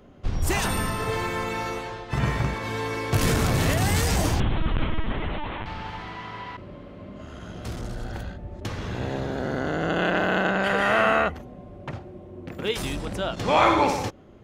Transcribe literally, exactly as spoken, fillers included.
Hey dude, what's up? I will